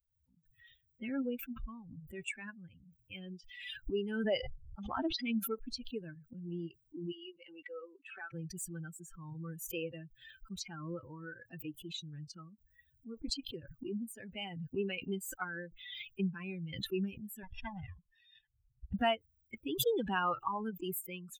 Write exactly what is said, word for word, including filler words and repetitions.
They're away from home. They're traveling. And we know that a lot of times we're particular when we leave and we go traveling to someone else's home or stay at a hotel or a vacation rental. We're particular. We miss our bed. We might miss our environment. We might miss our pet. But thinking about all of these things